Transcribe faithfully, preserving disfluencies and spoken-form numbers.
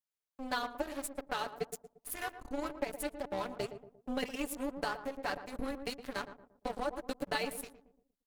ਨਾਮਵਰ ਹਸਪਤਾਲ ਵਿੱਚ ਸਿਰਫ ਹੋਰ ਪੈਸੇ ਕਮਾਉਣ ਲਈ ਮਰੀਜ਼ ਨੂੰ ਦਾਖਲ ਕਰਦੇ ਹੋਏ ਦੇਖਣਾ ਬਹੁਤ ਦੁਖਦਾਈ ਸੀ।